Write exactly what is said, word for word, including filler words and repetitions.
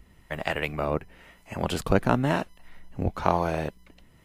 in editing mode. And we'll just click on that, and we'll call it